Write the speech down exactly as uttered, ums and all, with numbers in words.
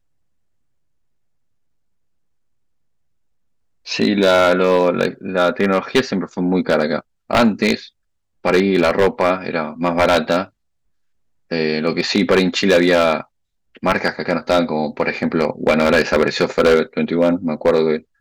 Sí, la, lo- la, la tecnología siempre fue muy cara acá. Antes, para ir la ropa era más barata. Eh, lo que sí, para ir en Chile había marcas que acá no estaban, como por ejemplo, bueno, ahora desapareció Forever veintiuno. Me acuerdo que